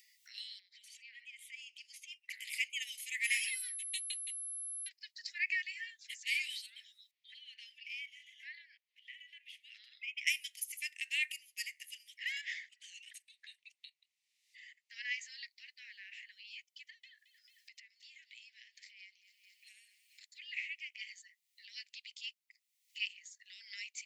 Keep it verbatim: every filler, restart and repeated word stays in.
جاهزة، اللي هو تجيبي كيك جاهز اللي هو النايتي